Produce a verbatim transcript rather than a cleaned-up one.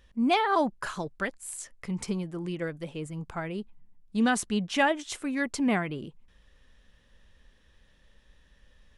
"Now, culprits," continued the leader of the hazing party, "you must be judged for your temerity.